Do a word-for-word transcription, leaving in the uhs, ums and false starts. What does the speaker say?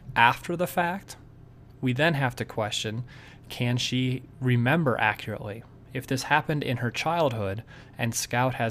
after the fact, we then have to question, can she remember accurately? If this happened in her childhood and Scout has